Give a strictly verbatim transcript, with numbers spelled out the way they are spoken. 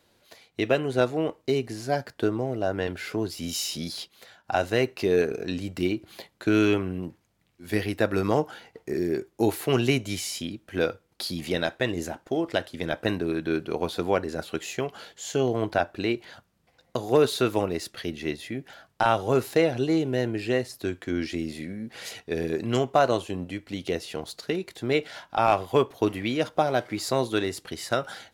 Eh ben, nous avons exactement la même chose ici, avec, heu, l'idée que, mmh, véritablement, heu, au fond, les disciples qui viennent à peine les apôtres, là, qui viennent à peine de de de recevoir des instructions, seront appelés, recevant l'Esprit de Jésus, à refaire les mêmes gestes que Jésus, heu, non pas dans une duplication stricte, mais à reproduire par la puissance de l'Esprit Saint